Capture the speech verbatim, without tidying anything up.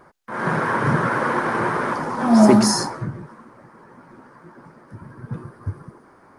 Six.